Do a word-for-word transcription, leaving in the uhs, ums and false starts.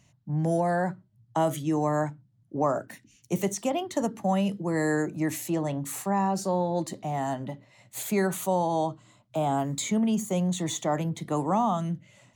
more of your work. If it's getting to the point where you're feeling frazzled and fearful and too many things are starting to go wrong,